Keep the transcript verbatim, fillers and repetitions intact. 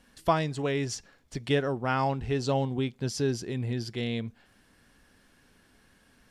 finds ways to get around his own weaknesses in his game.